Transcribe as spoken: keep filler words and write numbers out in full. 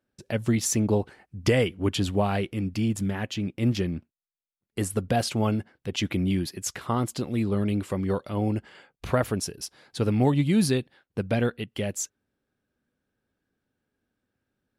every single day, which is why Indeed's matching engine is the best one that you can use. It's constantly learning from your own preferences. So the more you use it, the better it gets.